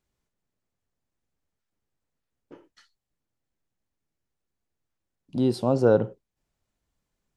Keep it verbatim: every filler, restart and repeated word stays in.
Isso, um a zero.